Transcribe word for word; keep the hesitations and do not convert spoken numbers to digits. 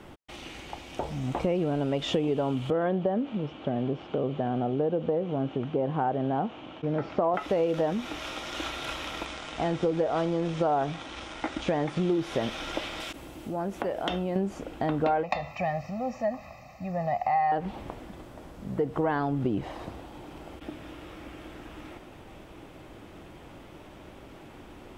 Okay, you want to make sure you don't burn them. Just turn the stove down a little bit once it gets hot enough. You're going to saute them until the onions are translucent. Once the onions and garlic are translucent, you're going to add the ground beef.